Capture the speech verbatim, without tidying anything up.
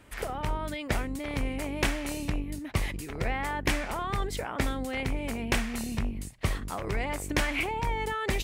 calling our name. You wrap your arms round my waist. I'll rest my head on your